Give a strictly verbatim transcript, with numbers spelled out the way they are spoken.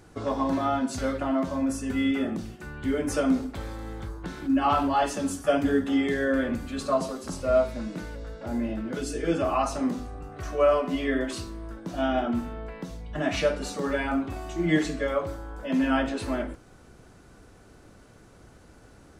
Oklahoma and stoked on Oklahoma City and doing some non-licensed thunder gear and just all sorts of stuff. And I mean, it was it was an awesome twelve years. Um, and I shut the store down two years ago, and then I just went